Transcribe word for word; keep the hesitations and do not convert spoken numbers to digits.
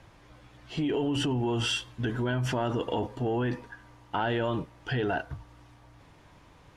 He also was the grandfather of poet Ion Pillat.